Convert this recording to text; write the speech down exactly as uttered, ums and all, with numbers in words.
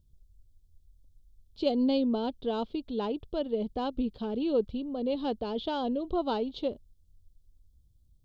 ચેન્નઈમાં traffic light પર રહેતા ભિખારીઓથી મને હતાશા અનુભવાય છે.